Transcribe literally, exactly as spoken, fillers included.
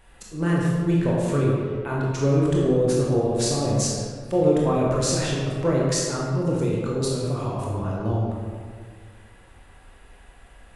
Length we got free and drove towards the Hall of Science, followed by a procession of brakes and other vehicles over half a mile long.